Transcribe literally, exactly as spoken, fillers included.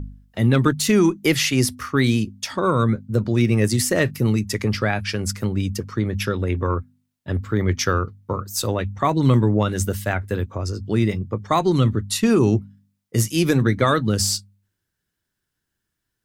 And number two, if she's preterm, the bleeding, as you said, can lead to contractions, can lead to premature labor and premature birth. So like problem number one is the fact that it causes bleeding. But problem number two is even regardless,